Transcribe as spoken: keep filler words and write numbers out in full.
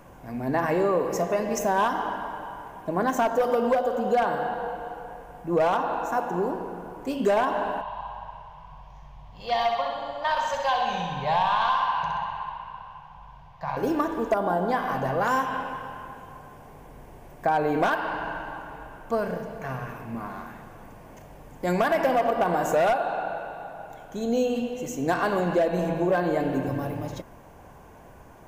Yang mana? Ayo, siapa yang bisa? Yang mana, satu atau dua atau tiga? Dua, satu, tiga. Ya, benar sekali ya. Kalimat utamanya adalah kalimat pertama. Yang mana kalimat pertama, Sir? Kini sisingaan menjadi hiburan yang digemari masyarakat.